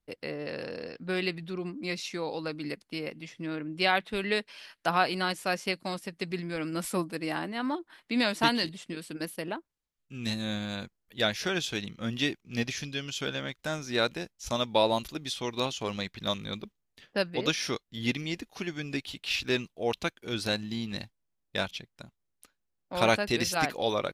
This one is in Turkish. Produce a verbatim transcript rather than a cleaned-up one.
e, böyle bir durum yaşıyor olabilir diye düşünüyorum. Diğer türlü daha inançsal şey konsepti bilmiyorum nasıldır yani, ama bilmiyorum, sen Peki ne düşünüyorsun mesela? ne- yani şöyle söyleyeyim. Önce ne düşündüğümü söylemekten ziyade sana bağlantılı bir soru daha sormayı planlıyordum. O da Tabii. şu. yirmi yedi kulübündeki kişilerin ortak özelliği ne? Gerçekten. Ortak Karakteristik özellik. olarak.